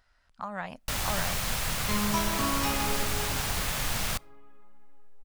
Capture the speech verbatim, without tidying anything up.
Alright, alright.